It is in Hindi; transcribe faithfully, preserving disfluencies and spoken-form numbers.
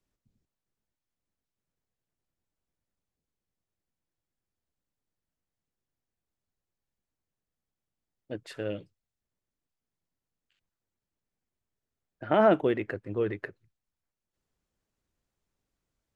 अच्छा। हाँ हाँ, कोई दिक्कत नहीं, कोई दिक्कत